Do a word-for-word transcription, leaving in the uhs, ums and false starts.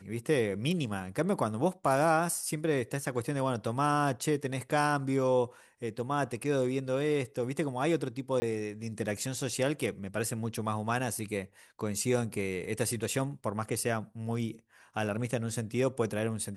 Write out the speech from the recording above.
¿viste? Mínima. En cambio, cuando vos pagás, siempre está esa cuestión de, bueno, tomá, che, tenés cambio, eh, tomá, te quedo debiendo esto, ¿viste? Como hay otro tipo de, de interacción social que me parece mucho más humana, así que coincido en que esta situación, por más que sea muy alarmista en un sentido, puede traer un sentido